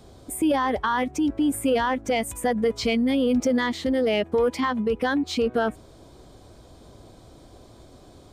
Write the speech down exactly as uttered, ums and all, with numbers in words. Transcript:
C R R T P C R tests at the Chennai International Airport have become cheaper.